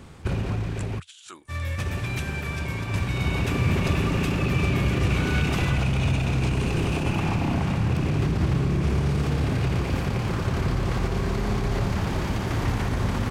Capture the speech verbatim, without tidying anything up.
Forsooth.